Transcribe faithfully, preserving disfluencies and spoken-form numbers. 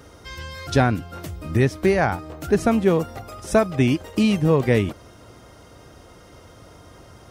चंद देश पे आ तो समझो सब दी ईद हो गई।